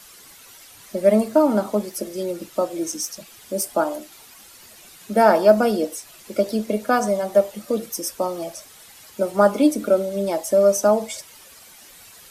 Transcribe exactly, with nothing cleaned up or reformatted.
Наверняка он находится где-нибудь поблизости, в Испании. Да, я боец, и такие приказы иногда приходится исполнять. Но в Мадриде, кроме меня, целое сообщество.